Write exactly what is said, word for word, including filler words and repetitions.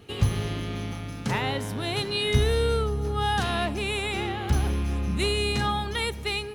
as when you